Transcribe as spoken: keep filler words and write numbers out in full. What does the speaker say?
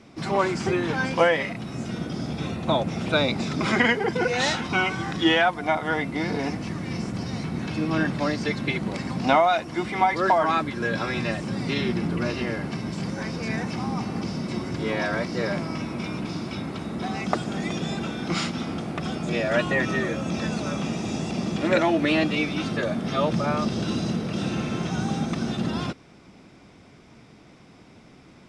twenty-six. Wait. Oh, thanks. Yeah? Yeah, but not very good. two hundred twenty-six people. No, at Goofy Mike's Where's party. Robbie live? I mean, that dude with the red hair. Right here? Yeah, right there. Yeah, right there too. Remember that old man Dave used to help out?